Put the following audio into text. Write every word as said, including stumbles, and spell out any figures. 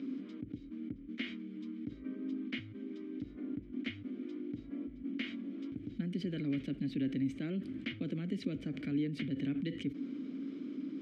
Nanti setelah WhatsApp-nya sudah terinstall, otomatis WhatsApp kalian sudah terupdate.